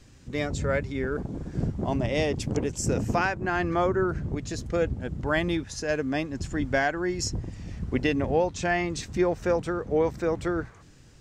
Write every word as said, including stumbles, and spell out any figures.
dents right here on the edge, but it's the five nine motor. We just put a brand new set of maintenance free batteries. We did an oil change, fuel filter, oil filter,